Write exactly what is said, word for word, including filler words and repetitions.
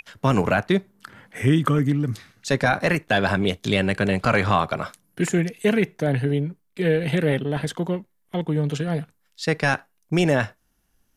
Panu Räty. Hei kaikille. Sekä erittäin vähän miettelijän näköinen Kari Haakana. Pysyin erittäin hyvin hereillä lähes koko alkujuontosi ajan. Sekä minä,